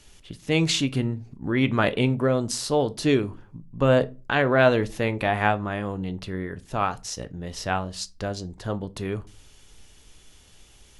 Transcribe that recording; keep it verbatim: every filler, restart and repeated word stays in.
She thinks she can read my ingrown soul too, but I rather think I have my own interior thoughts that Miss Alice doesn't tumble to.